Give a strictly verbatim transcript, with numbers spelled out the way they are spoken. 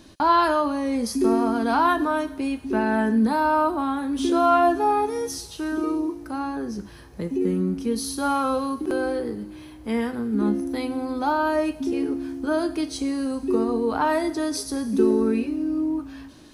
I always thought I might be bad, now I'm sure that it's true, 'cause I think you're so good, and I'm nothing like you. Look at you go, I just adore you.